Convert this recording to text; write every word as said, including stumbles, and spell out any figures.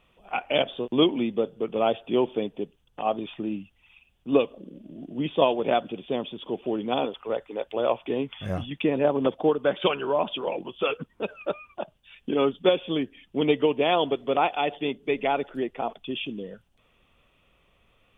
Absolutely, but, but but I still think that obviously, look, we saw what happened to the San Francisco forty-niners, correct, in that playoff game. Yeah. You can't have enough quarterbacks on your roster all of a sudden, you know, especially when they go down. But but I, I think they got to create competition there.